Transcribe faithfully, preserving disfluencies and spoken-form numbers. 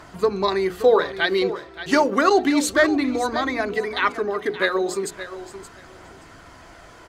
the money for it. I mean, you will be spending more money on getting aftermarket barrels and